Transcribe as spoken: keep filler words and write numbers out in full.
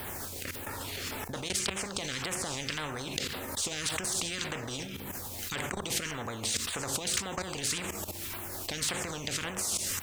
The base station can adjust the antenna weight so as to steer the beam at two different mobiles. So the first mobile receives constructive interference